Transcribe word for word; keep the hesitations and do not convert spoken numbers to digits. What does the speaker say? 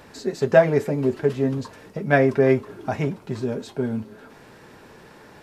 It's a daily thing with pigeons. It may be a heaped dessert spoon.